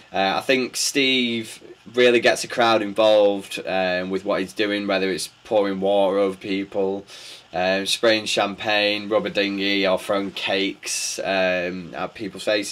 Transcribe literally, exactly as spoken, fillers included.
Uh, I think Steve really gets the crowd involved um, with what he's doing, whether it's pouring water over people, uh, spraying champagne, rubber dinghy, or throwing cakes um, at people's faces.